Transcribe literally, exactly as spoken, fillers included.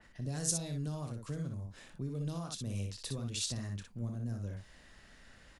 and as I am not a criminal, we were not made to understand one another.